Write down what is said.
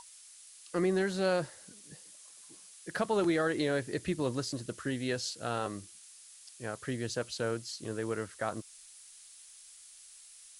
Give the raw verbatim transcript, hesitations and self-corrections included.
I mean, there's a, a couple that we already, you know, if, if people have listened to the previous, um, you know, previous episodes, you know, they would have gotten